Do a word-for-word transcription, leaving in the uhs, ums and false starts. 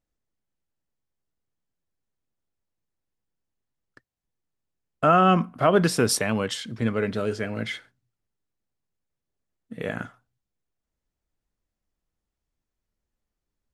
Um, probably just a sandwich, a peanut butter and jelly sandwich. Yeah.